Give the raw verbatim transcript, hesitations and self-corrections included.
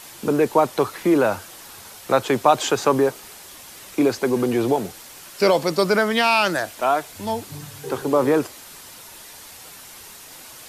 Będę kładł to chwilę. Raczej patrzę sobie, ile z tego będzie złomu. Tropy to drewniane. Tak? No. To chyba wielce.